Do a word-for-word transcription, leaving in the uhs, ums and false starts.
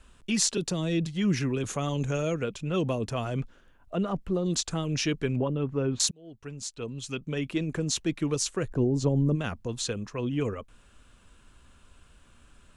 Eastertide usually found her at Nobile time, an upland township in one of those small princedoms that make inconspicuous freckles on the map of Central Europe.